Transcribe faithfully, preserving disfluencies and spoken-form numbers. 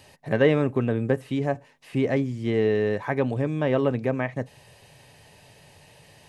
احنا دايما كنا بنبات فيها في اي حاجه مهمه، يلا نتجمع احنا